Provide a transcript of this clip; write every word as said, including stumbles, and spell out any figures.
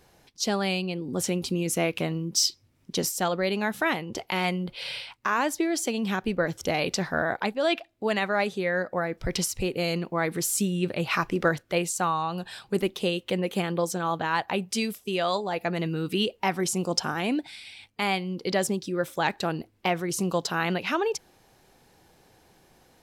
chilling and listening to music and just celebrating our friend. And as we were singing happy birthday to her, I feel like whenever I hear or I participate in or I receive a happy birthday song with a cake and the candles and all that, I do feel like I'm in a movie every single time. And it does make you reflect on every single time. Like how many times